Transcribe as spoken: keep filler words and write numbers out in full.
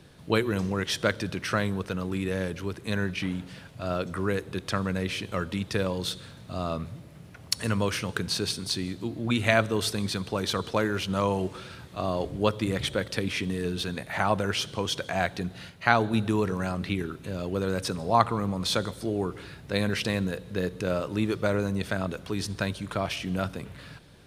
weight room, we're expected to train with an elite edge, with energy, uh, grit, determination, or details, um, and emotional consistency. We have those things in place. Our players know uh, what the expectation is and how they're supposed to act and how we do it around here, uh, whether that's in the locker room, on the second floor. They understand that, that uh, leave it better than you found it. Please and thank you cost you nothing.